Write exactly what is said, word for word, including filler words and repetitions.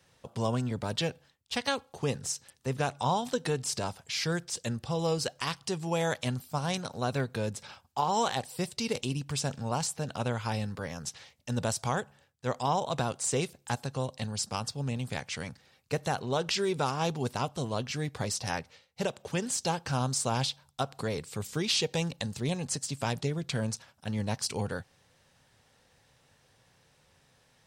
Blowing your budget? Check out Quince. They've got all the good stuff, shirts and polos, activewear, and fine leather goods, all at fifty to eighty percent less than other high-end brands. And the best part? They're all about safe, ethical, and responsible manufacturing. Get that luxury vibe without the luxury price tag. Hit up quince.com slash upgrade for free shipping and three sixty-five day returns on your next order.